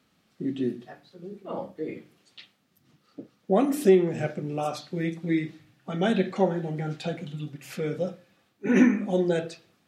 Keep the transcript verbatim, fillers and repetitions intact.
You did? Absolutely. Oh, dear. One thing happened last week. We I made a comment, I'm going to take it a little bit further, on that